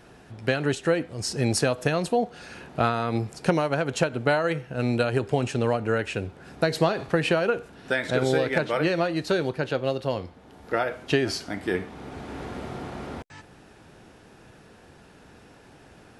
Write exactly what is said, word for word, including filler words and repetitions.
Boundary Street in South Townsville. Um, come over, have a chat to Barry, and uh, he'll point you in the right direction. Thanks, mate. Appreciate it. Thanks. Good to see you again, buddy. Yeah, mate. You too. We'll catch up another time. Great. Cheers. Thank you.